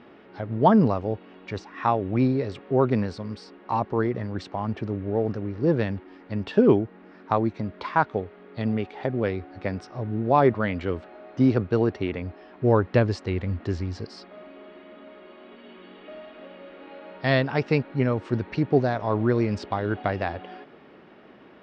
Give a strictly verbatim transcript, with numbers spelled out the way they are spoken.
at one level, just how we as organisms operate and respond to the world that we live in, and two, how we can tackle and make headway against a wide range of debilitating or devastating diseases. And I think, you know, for the people that are really inspired by that,